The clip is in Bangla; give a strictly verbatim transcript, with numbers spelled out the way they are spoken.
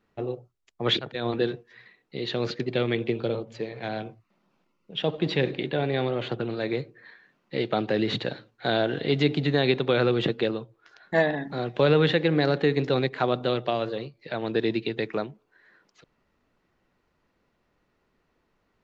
ভালো। আমার সাথে আমাদের এই সংস্কৃতিটাও মেনটেন করা হচ্ছে, আর সবকিছু আর কি, এটা মানে আমার অসাধারণ লাগে এই পান্তা ইলিশটা। আর এই যে কিছুদিন আগে তো পয়লা বৈশাখ গেল, হ্যাঁ হ্যাঁ। আর পয়লা বৈশাখের মেলাতে কিন্তু অনেক খাবার দাবার পাওয়া যায় আমাদের এদিকে দেখলাম।